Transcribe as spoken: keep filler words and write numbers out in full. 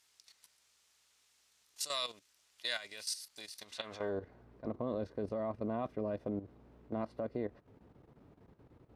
So, yeah, I guess these tombstones are kind of pointless because they're off in the afterlife and not stuck here.